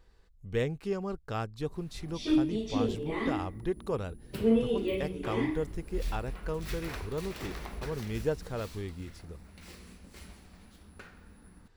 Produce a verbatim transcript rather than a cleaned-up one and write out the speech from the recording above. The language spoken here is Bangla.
ব্যাঙ্কে আমার কাজ যখন ছিল খালি পাসবুকটা আপডেট করার, তখন এক কাউন্টার থেকে আরেক কাউন্টারে ঘোরানোতে আমার মেজাজ খারাপ হয়ে গিয়েছিল।